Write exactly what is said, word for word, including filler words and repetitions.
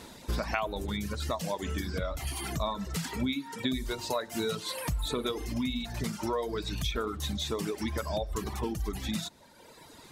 to Halloween. That's not why we do that. Um, we do events like this so that we can grow as a church and so that we can offer the hope of Jesus.